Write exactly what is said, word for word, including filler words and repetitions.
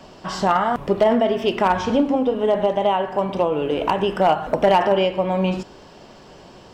Așa, putem verifica și din punctul de vedere al controlului, adică operatorii economici